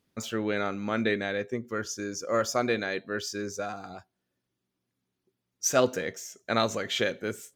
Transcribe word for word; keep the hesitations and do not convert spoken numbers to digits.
monster win on Monday night, I think, versus or Sunday night versus uh, Celtics, and I was like, shit, this